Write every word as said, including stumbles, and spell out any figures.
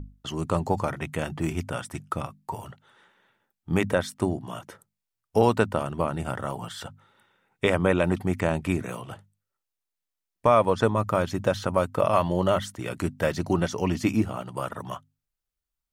Suikan kokardi kääntyi hitaasti kaakkoon. Mitäs tuumaat? Odotetaan vaan ihan rauhassa. Eihän meillä nyt mikään kiire ole. Paavo se makaisi tässä vaikka aamuun asti ja kyttäisi, kunnes olisi ihan varma.